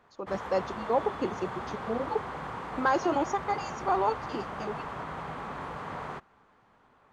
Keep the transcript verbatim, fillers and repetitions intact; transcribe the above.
sou da cidade de Lyon, porque ele sempre te Google, mas eu não sacaria esse valor aqui. Eu